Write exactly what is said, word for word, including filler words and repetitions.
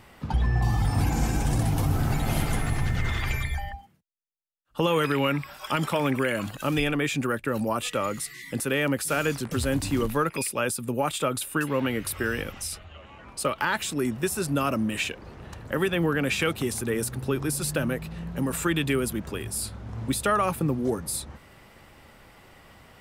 Hello everyone, I'm Colin Graham. I'm the animation director on Watch Dogs, and today I'm excited to present to you a vertical slice of the Watch Dogs free roaming experience. So actually, this is not a mission. Everything we're going to showcase today is completely systemic, and we're free to do as we please. We start off in the wards.